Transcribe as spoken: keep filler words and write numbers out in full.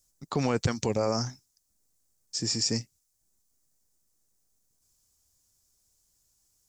como de temporada. Sí, sí, sí.